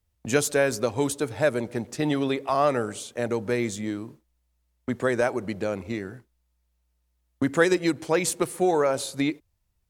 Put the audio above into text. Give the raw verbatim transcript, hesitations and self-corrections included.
just as the host of heaven continually honors and obeys you. We pray that would be done here. We pray that you'd place before us the